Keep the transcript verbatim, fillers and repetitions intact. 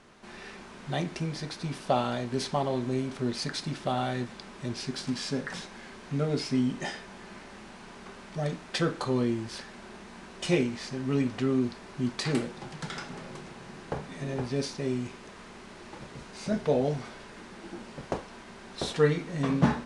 nineteen sixty-five. This model was made for sixty-five and sixty-six. Notice the bright turquoise case. It really drew me to it. And it was just a simple, straight and